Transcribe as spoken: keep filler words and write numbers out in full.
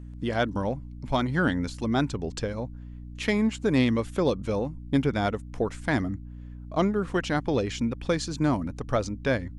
The admiral, upon hearing this lamentable tale, changed the name of Philippeville into that of Port Famine, under which appellation the place is known at the present day.